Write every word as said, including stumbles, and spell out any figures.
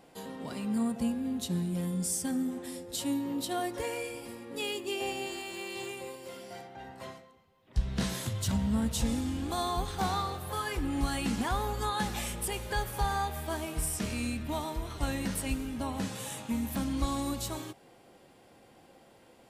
為我點綴人生存在的意義，從來全無後悔，唯有愛值得花費時光去靜待，緣分無從。